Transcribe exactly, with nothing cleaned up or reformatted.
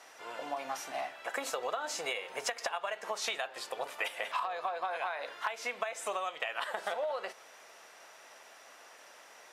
思いますね。逆にちょっとモダン誌でめちゃくちゃ暴れてほしいなってちょっと思ってて、はいはいはいはい、配信映えしそうだなみたいな。そうです